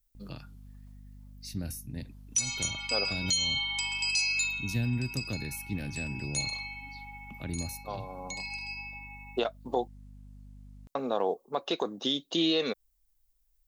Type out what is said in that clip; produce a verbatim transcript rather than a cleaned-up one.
がしますね。なんかあのジャンルとかで好きなジャンルはありますか？あいや僕なんだろう、まあ、結構 ディーティーエム